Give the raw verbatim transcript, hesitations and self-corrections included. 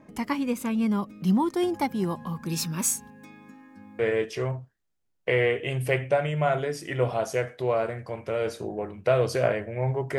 高秀さんへのリモートインタビューをお送りします。De hecho, eh, infecta animales y los hace actuar en contra de su voluntad. O sea, es un hongo que